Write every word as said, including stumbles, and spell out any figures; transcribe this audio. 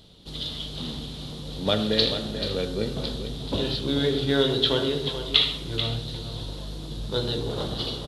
Monday, Monday, Red Wing. Yes, we were here on the twentieth. You're right. Monday morning.